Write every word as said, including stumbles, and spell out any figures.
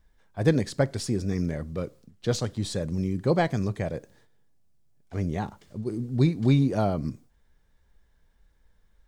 I didn't expect to see his name there, but just like you said, when you go back and look at it, I mean, yeah, we, we, um,